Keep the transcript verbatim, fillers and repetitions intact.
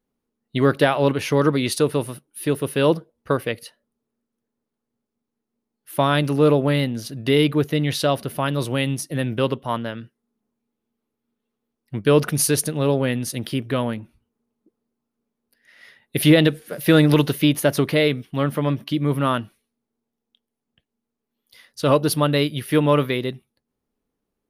You worked out a little bit shorter, but you still feel feel fulfilled? Perfect. Find the little wins. Dig within yourself to find those wins and then build upon them. Build consistent little wins and keep going. If you end up feeling little defeats, that's okay. Learn from them. Keep moving on. So I hope this Monday you feel motivated.